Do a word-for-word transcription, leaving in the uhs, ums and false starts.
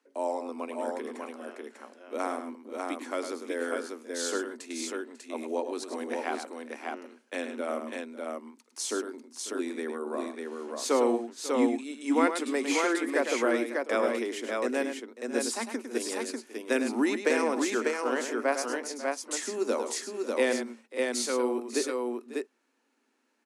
all in the money market account, money market account. Um, um, because of their because of their certainty, certainty of what was going to happen, going to happen, and um, and um, certainly they were wrong. They were wrong. So, so you, you want to make sure you've got the right allocation, and then and the second thing is then rebalance your current investments to those, to those, and and so so.